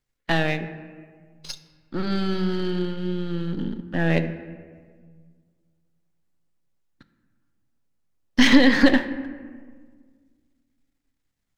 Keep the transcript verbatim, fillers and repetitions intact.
A ver. Mm, a ver.